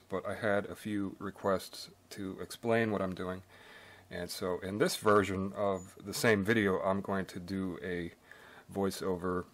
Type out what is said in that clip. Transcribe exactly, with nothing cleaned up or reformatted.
but I had a few requests to explain what I'm doing. And so in this version of the same video, I'm going to do a voiceover